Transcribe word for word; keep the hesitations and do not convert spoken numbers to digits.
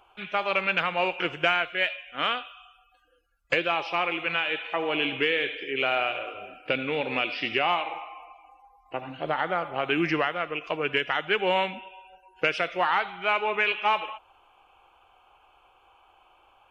انتظر منها موقف دافئ. ها إذا صار البناء يتحول البيت إلى تنور مال شجار، طبعا هذا عذاب، هذا يوجب عذاب القبر، يتعذبهم فستعذب بالقبر.